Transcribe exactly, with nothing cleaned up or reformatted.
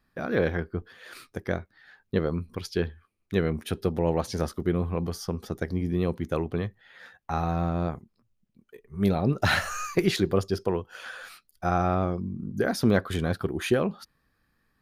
Ja neviem, ako taká, neviem, proste neviem, čo to bolo vlastne za skupinu, lebo som sa tak nikdy neopýtal úplne. A Milan, išli proste spolu. A ja som akože najskôr ušiel